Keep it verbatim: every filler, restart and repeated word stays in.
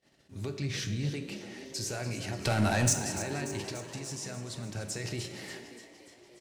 wirklich schwierig zu sagen, ich habe da ein einzelnes Highlight. Ich glaube, dieses Jahr muss man tatsächlich